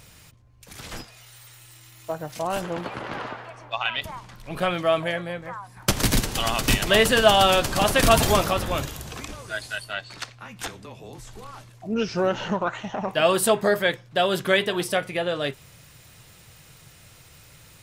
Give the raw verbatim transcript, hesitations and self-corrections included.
If I can find him. Behind me. I'm coming, bro. I'm here. I'm here. I'm here. I don't have the ammo. Laser, uh, Caustic, Caustic one, Caustic one. Nice, nice, nice. I killed the whole squad. I'm just running around. That was so perfect. That was great that we stuck together like.